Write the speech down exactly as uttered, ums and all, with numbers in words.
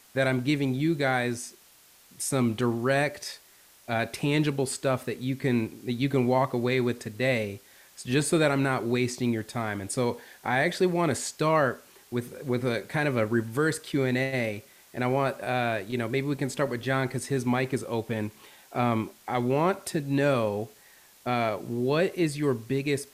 that I'm giving you guys some direct, uh, tangible stuff that you can that you can walk away with today, just so that I'm not wasting your time. And so I actually want to start with with a kind of a reverse Q and A, and I want uh, you know, maybe we can start with John because his mic is open. Um, I want to know uh, what is your biggest